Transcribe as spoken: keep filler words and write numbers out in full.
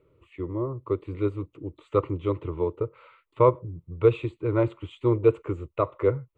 филма, който излезе от, от устата на Джон Траволта. Това беше една изключително детска затапка.